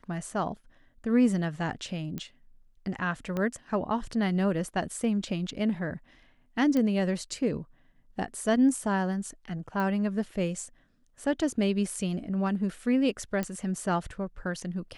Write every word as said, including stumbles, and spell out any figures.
myself the reason of that change, and afterwards how often I noticed that same change in her, and in the others too, that sudden silence and clouding of the face, such as may be seen in one who freely expresses himself to a person who